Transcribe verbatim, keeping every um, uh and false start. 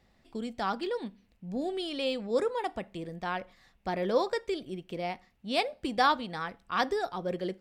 குறித்தாகிலும் பூமியிலே ஒருமனப்பட்டிருந்தால் பரலோகத்தில் இருக்கிற என் பிதாவினால் அது அவர்களுக்கு